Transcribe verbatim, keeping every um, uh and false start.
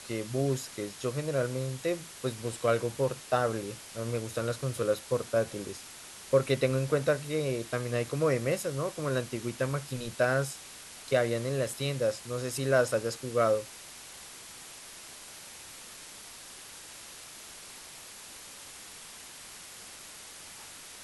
que busques. Yo generalmente pues busco algo portable. A mí me gustan las consolas portátiles. Porque tengo en cuenta que también hay como de mesas, ¿no? Como en la antigüita maquinitas que habían en las tiendas. No sé si las hayas jugado.